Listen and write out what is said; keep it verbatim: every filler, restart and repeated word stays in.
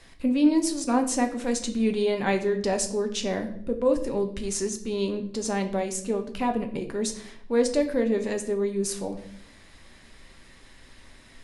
Convenience was not sacrificed to beauty in either desk or chair, but both the old pieces, being designed by skilled cabinet makers, were as decorative as they were useful.